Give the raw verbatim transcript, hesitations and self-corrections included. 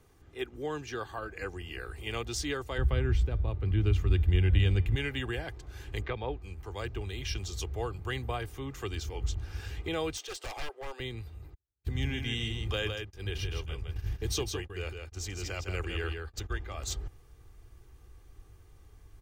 it warms your heart every year, you know, to see our firefighters step up and do this for the community, and the community react and come out and provide donations and support and bring by food for these folks. You know, it's just a heartwarming community-led initiative, and it's so, it's so great, great to, to see this happen every year. year. It's a great cause.